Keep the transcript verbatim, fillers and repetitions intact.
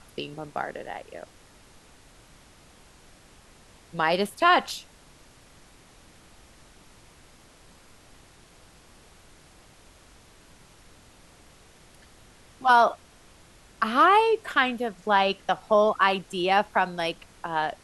being bombarded at you. Midas touch. Well, I kind of like the whole idea from like uh,